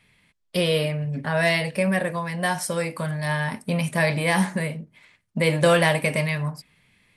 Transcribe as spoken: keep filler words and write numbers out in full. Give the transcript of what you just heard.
Eh, a ver, ¿qué me recomendás hoy con la inestabilidad de- del dólar que tenemos?